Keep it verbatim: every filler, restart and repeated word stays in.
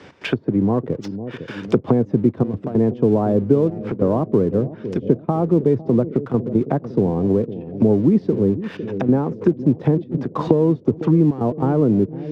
electricity markets. The plants had become a financial liability for their operator, the Chicago-based electric company Exelon, which, more recently, announced its intention to close the Three Mile Island nuclear